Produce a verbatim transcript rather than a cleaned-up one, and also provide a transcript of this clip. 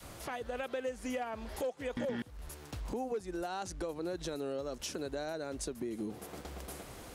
Five dollar bellies yam, coke your coke. Who was the last Governor General of Trinidad and Tobago?